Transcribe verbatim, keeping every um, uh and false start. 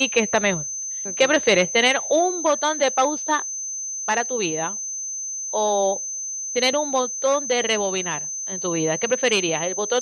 que está mejor. Okay. ¿Qué prefieres? ¿Tener un botón de pausa para tu vida o tener un botón de rebobinar en tu vida? ¿Qué preferirías? ¿El botón